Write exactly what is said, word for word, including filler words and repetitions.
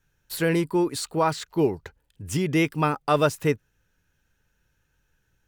श्रेणीको squash court जी डेकमा अवस्थित